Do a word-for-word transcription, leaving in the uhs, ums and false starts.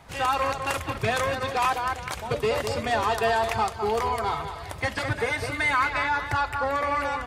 चारों तरफ बेरोजगार देश में आ गया था कोरोना, कि जब देश में आ गया था कोरोना